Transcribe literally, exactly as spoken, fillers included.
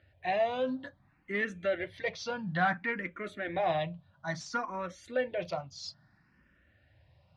And as the reflection darted across my mind, I saw a slender chance.